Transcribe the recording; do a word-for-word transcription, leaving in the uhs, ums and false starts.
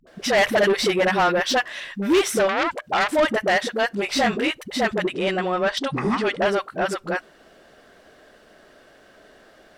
saját felelősségére hallgassa. Viszont a folytatásokat még sem Brit, sem pedig én nem olvastuk, úgyhogy azok, azokat